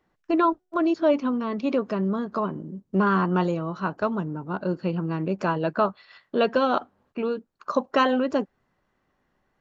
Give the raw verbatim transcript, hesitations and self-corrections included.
คือน้องคนนี้เคยทำงานที่เดียวกันเมื่อก่อนนานมาแล้วค่ะก็เหมือนแบบว่าเออเคยทำงานด้วยกันแล้วก็แล้วก็รู้คบกันรู้จัก